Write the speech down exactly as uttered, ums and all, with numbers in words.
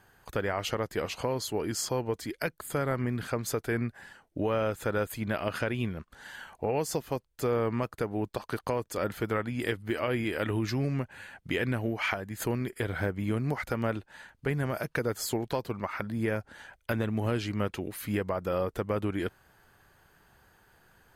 مقتل عشرة أشخاص وإصابة أكثر من خمسة وثلاثين آخرين. ووصفت مكتب التحقيقات الفيدرالي إف بي آي الهجوم بأنه حادث إرهابي محتمل، بينما أكدت السلطات المحلية أن المهاجم توفي بعد تبادل